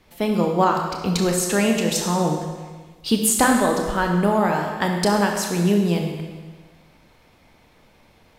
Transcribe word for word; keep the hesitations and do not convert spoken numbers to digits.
Fingal walked into a stranger's home. He'd stumbled upon Nora and Donnoch's reunion.